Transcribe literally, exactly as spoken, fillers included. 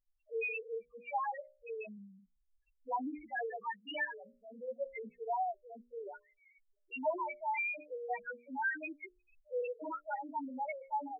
escuchar eh, la música de los marcianos, donde ellos censuraban la censura. Y bueno, esta es eh, aproximadamente eh, unos cuarenta millones de años